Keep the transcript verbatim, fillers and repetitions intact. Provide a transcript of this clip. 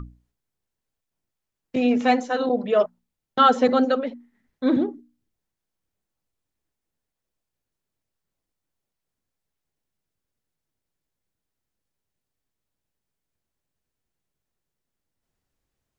Sì, senza dubbio. No, secondo me. Mhm.